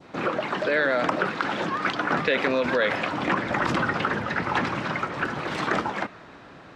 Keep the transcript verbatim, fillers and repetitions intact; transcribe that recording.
They're uh, taking a little break.